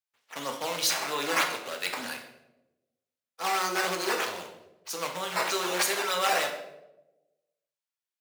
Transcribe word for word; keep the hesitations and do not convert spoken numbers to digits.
この本質を読むことはできない。ああ、なるほどね。その本質を寄せるのは